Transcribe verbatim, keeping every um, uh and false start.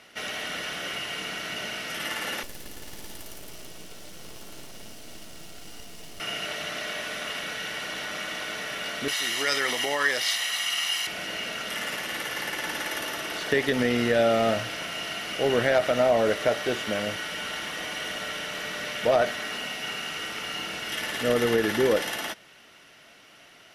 This is rather laborious. It's taken me uh, over half an hour to cut this man, but no other way to do it.